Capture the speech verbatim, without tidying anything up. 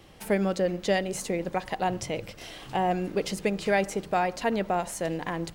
Afro-modern journeys through the Black Atlantic, um, which has been curated by Tanya Barson and